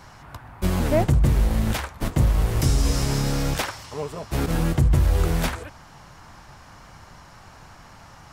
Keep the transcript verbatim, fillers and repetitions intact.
Okay. Vamos,